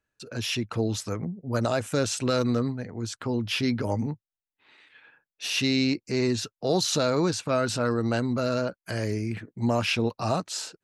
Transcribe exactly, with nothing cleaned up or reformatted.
as she calls them. When I first learned them, it was called Qigong. She is also, as far as I remember, a martial arts